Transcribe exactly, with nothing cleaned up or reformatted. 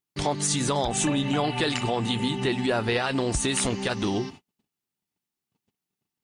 trente-six ans en soulignant qu'elle grandit vite et lui avait annoncé son cadeau.